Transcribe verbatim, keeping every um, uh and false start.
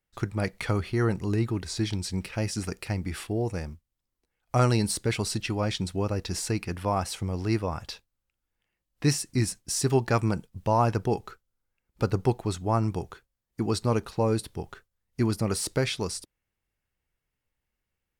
could make coherent legal decisions in cases that came before them. Only in special situations were they to seek advice from a Levite. This is civil government by the book, but the book was one book. It was not a closed book. It was not a specialist.